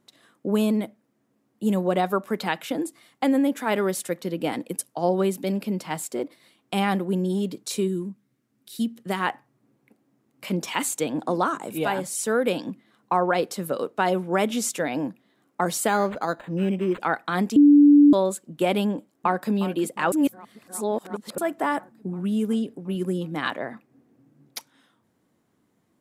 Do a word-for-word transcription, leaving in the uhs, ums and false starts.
win, you know, whatever protections, and then they try to restrict it again. It's always been contested, and we need to keep that contesting alive yeah. by asserting our right to vote, by registering ourselves, our communities, our aunties, getting our communities out. Things like that really, really matter.